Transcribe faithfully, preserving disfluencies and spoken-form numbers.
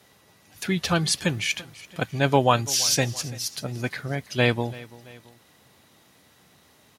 Three times pinched, but never once sentenced under the correct label.